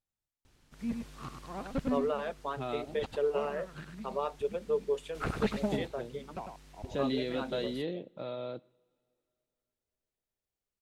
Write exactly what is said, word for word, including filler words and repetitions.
मुकाबला है, पांच तीन पे चल रहा है। अब आप जो है दो क्वेश्चन पूछिए ताकि हम चलिए बताइए।